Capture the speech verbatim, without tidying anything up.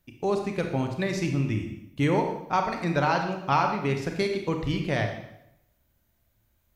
उस तिकर पहुँच नहीं सी हुंदी कि वह अपने इंदराज नूं आ भी वेख सके कि वह ठीक है।